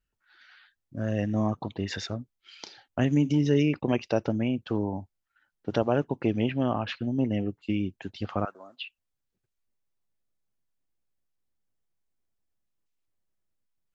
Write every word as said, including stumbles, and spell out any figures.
é, não aconteça, sabe? Mas me diz aí como é que tá também, tu, tu trabalha com o quê mesmo? Eu acho que eu não me lembro que tu tinha falado antes.